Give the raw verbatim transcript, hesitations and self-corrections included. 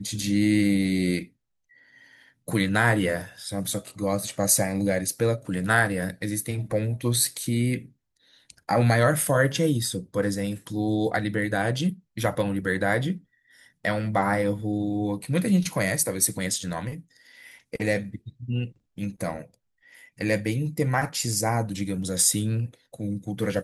de culinária, sou uma pessoa que gosta de passear em lugares pela culinária, existem pontos que ah, o maior forte é isso. Por exemplo, a Liberdade, Japão Liberdade, é um bairro que muita gente conhece, talvez você conheça de nome. Ele é bem, então, ele é bem tematizado, digamos assim, com cultura